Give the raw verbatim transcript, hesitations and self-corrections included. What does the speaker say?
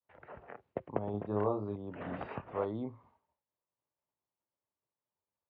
Мои дела заебись, твои?